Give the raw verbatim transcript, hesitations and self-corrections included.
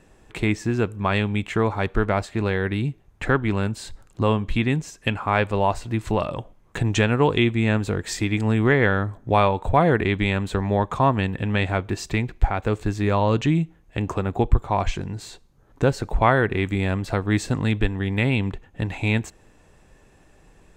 cases of myometrial hypervascularity, turbulence, low impedance, and high velocity flow. Congenital A V Ms are exceedingly rare, while acquired A V Ms are more common and may have distinct pathophysiology and clinical precautions. Thus, acquired A V Ms have recently been renamed enhanced